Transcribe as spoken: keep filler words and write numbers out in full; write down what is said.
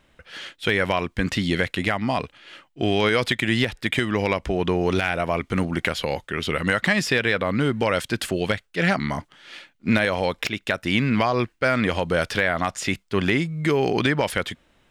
så är valpen tio veckor gammal. Och jag tycker det är jättekul att hålla på då och lära valpen olika saker och sådär. Men jag kan ju se redan nu, bara efter två veckor hemma, när jag har klickat in valpen, jag har börjat träna att sitt och ligg, och det är bara för att jag tycker